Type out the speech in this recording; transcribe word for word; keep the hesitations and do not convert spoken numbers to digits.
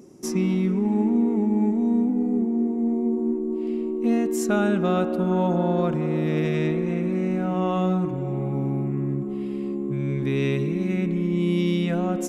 Et Salvatore aurum veniat